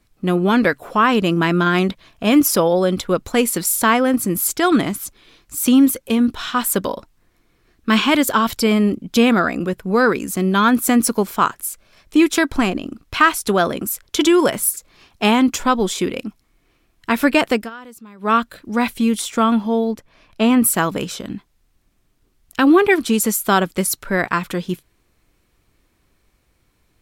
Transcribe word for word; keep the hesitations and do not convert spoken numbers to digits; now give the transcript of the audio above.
No wonder quieting my mind and soul into a place of silence and stillness seems impossible. My head is often jammering with worries and nonsensical thoughts, future planning, past dwellings, to-do lists, and troubleshooting. I forget that God is my rock, refuge, stronghold, and salvation. I wonder if Jesus thought of this prayer after he